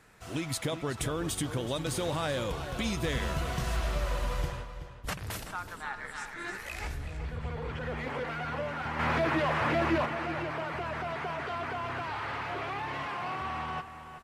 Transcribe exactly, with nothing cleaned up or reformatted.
Leagues Cup returns to Columbus, Ohio. Be there. Soccer matters.